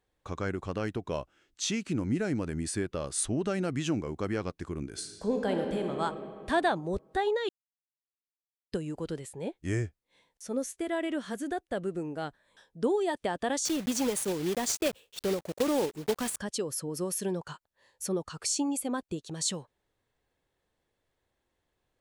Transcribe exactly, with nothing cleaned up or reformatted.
抱える課題とか地域の未来まで見据えた壮大なビジョンが浮かび上がってくるんです。今回のテーマはただもったいないということですね。いえ、その捨てられるはずだった部分がどうやって新しいビジネスを生み出して人の心を動かす価値を創造するのか、その核心に迫っていきましょう。